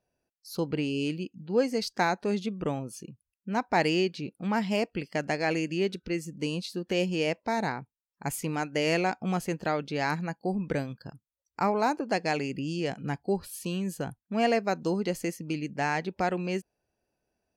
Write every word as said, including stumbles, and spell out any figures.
Sobre ele, duas estátuas de bronze. Na parede, uma réplica da Galeria de Presidentes do T R E Pará. Acima dela, uma central de ar na cor branca. Ao lado da galeria, na cor cinza, um elevador de acessibilidade para o mesmo